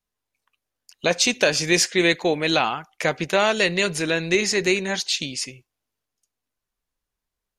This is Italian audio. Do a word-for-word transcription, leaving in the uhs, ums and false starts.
La città si descrive come la "capitale neozelandese dei narcisi".